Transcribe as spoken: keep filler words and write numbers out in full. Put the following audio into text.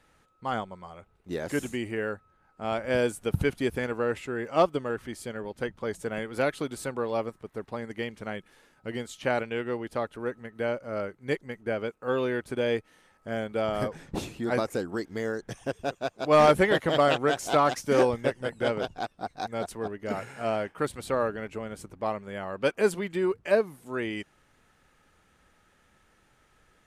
my alma mater. Yes. Good to be here. Uh, as the fiftieth anniversary of the Murphy Center will take place tonight. It was actually December eleventh, but they're playing the game tonight against Chattanooga. We talked to Rick McDe- uh, Nick McDevitt earlier today. And uh, you were about I, to say Rick Merritt. Well, I think I combined Rick Stockstill and Nick McDevitt, and that's where we got. Uh, Chris Massaro are going to join us at the bottom of the hour. But as we do every